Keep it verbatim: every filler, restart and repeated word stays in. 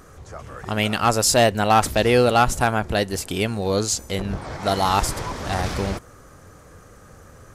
I mean, as I said in the last video, the last time I played this game was in the last uh, Going